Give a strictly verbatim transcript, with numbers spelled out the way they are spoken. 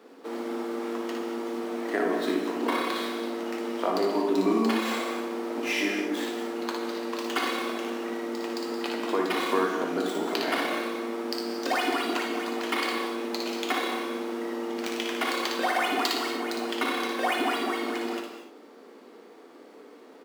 I can't really see it from this. So I'm able to move and shoot. Play the version of Missile Command.